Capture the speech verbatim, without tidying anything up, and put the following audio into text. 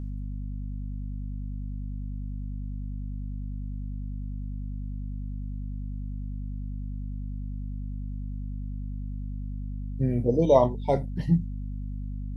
مم، جميل يا عم الحاج.